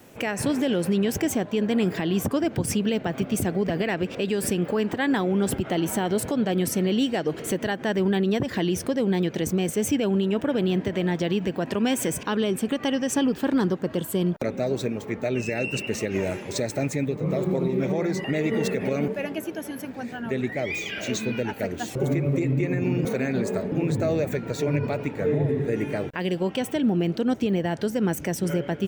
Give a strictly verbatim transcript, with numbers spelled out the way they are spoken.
Casos de los niños que se atienden en Jalisco de posible hepatitis aguda grave. Ellos se encuentran aún hospitalizados con daños en el hígado. Se trata de una niña de Jalisco de un año tres meses y de un niño proveniente de Nayarit de cuatro meses. Habla el secretario de Salud, Fernando Petersen. Tratados en hospitales de alta especialidad. O sea, están siendo tratados por los mejores médicos que puedan. ¿Pero en qué situación se encuentran ahora? Delicados, sí, son delicados. Pues tienen, tienen un, en el estado, un estado de afectación hepática, ¿no? Delicado. Agregó que hasta el momento no tiene datos de más casos de hepatitis